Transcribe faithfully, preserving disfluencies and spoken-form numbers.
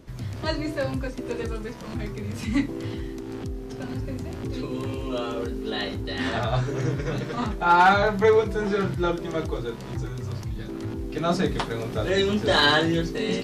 ¿Has visto un cosito de Bob Esponja que dice? ¿Cómo se dice? Two hours later. Ah, pregúntense la última cosa, entonces esos que ya no. Que no sé qué preguntar. Preguntar, yo sé.